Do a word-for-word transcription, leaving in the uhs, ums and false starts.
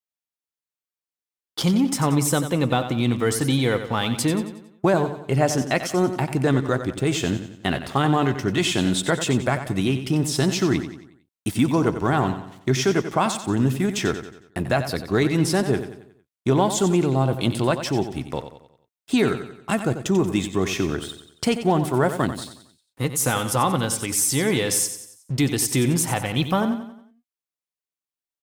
Can you tell me something about the university you're applying to? Well, it has an excellent academic reputation and a time-honored tradition stretching back to the eighteenth century. If you go to Brown, you're sure to prosper in the future, and that's a great incentive. You'll also meet a lot of intellectual people. Here, I've got two of these brochures. Take one for reference. It sounds ominously serious. Do the students have any fun?